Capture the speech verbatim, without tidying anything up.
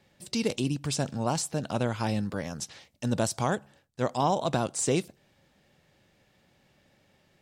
fifty to eighty percent less than other high-end brands. And the best part? They're all about safe,